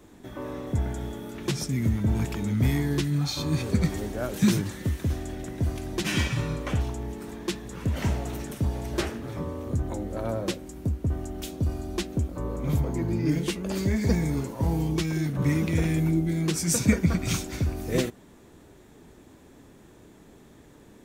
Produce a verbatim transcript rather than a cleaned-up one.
This nigga wanna look in the mirror and shit. Yeah, they got to. Oh God. What the fuck is this? All that big ass Nubian. What's his name?